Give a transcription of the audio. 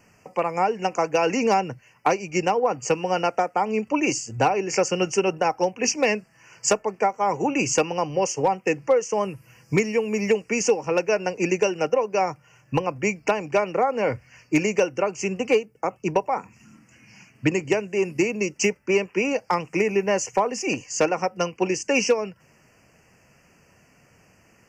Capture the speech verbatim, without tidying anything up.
parangal ng kagalingan ay iginawad sa mga natatanging pulis dahil sa sunod-sunod na accomplishment sa pagkakahuli sa mga most wanted person, milyong-milyong piso halaga ng illegal na droga, mga big-time gun runner, illegal drug syndicate at iba pa. Binigyan din din ni Chief P N P ang cleanliness policy sa lahat ng police station